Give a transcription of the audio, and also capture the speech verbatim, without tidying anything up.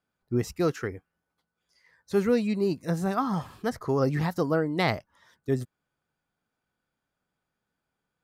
through a skill tree. So it's really unique. I was like, oh, that's cool. Like, you have to learn that. There's